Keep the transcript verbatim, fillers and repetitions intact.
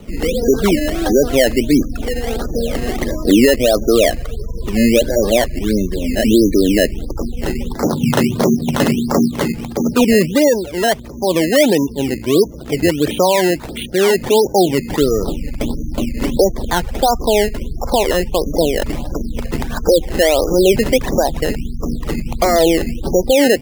The beef. Let's have the beef. You just have the rap. You just have rap. You ain't doing nothing. You ain't doing nothing. It is then left for the women in the group to give the song its spiritual overture. It's a proper quote-unquote dance. It's a religious expression. And the thing that